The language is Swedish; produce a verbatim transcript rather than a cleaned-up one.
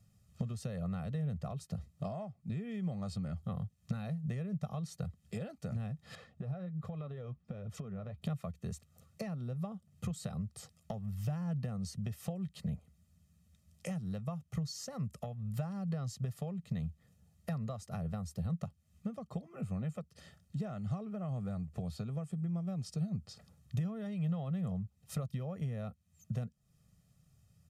Och då säger jag, nej det är det inte alls det. Ja, det är ju många som är. Ja. Nej, det är det inte alls det. Är det inte? Nej. Det här kollade jag upp förra veckan faktiskt. elva procent av världens befolkning. elva procent av världens befolkning endast är vänsterhänta. Men vad kommer det ifrån? Är det för att hjärnhalvorna har vänt på sig? Eller varför blir man vänsterhänt? Det har jag ingen aning om. För att jag är den